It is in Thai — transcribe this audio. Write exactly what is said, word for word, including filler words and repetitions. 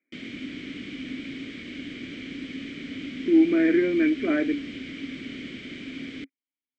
รู้ไหมเรื่องนั้นกลายเป็น